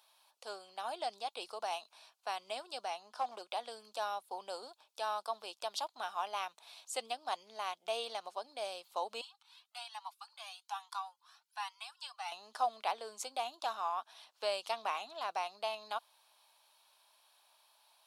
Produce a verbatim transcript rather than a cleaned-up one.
thường nói lên giá trị của bạn, và nếu như bạn không được trả lương cho phụ nữ cho công việc chăm sóc mà họ làm, xin nhấn mạnh là đây là một vấn đề phổ biến, đây là một vấn đề toàn cầu, và nếu như bạn không trả lương xứng đáng cho họ, về căn bản là bạn đang nói